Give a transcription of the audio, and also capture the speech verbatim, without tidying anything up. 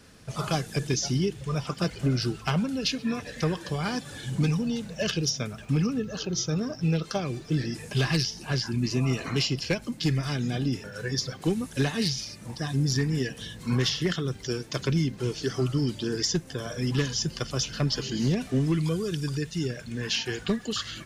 نفقات التسيير ونفقات اللجوء. عملنا شفنا توقعات من هنا لآخر السنة، من هنا لآخر السنة نلقاو اللي العجز عجز الميزانية مش يتفاقم كما أعلن عليه رئيس الحكومة. العجز نتاع الميزانية مش يخلط تقريب في حدود ستة إلى ستة فاصلة خمسة بالمئة، والموارد الذاتية مش تنقص،